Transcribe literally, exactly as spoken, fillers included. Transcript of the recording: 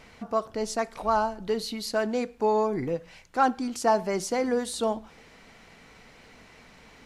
Portait sa croix dessus son épaule quand il savait ses leçons.